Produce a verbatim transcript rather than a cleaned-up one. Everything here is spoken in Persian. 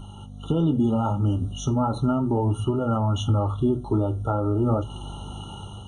خیلی بی‌رحمین. شما اصلا با اصول روانشناختی کودک پروری آشنا